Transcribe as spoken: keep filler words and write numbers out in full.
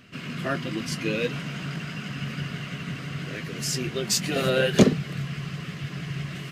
Carpet looks good. Back of the seat looks good.